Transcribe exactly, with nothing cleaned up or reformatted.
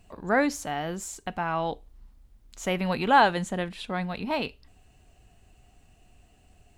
Rose says about saving what you love instead of destroying what you hate.